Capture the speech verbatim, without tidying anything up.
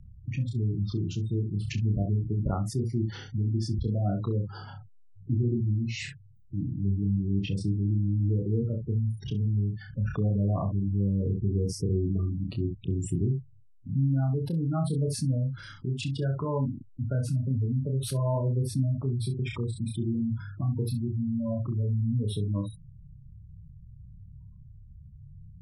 Učím se, učím se určitě bavit v té práci, jestli někdy si třeba jako uvědomíš, uvědomíš, asi uvědomíš, že je tak to třeba mi ta škola dala a vím, že je to věc, kterou mám díky tomu sudu. Já bych to vnímám obecně, určitě jako úplně jsem na tom hodně podepsal, ale obecně jako vysokoškolský studium mám pocit, že změnilo jako velmi osobnost.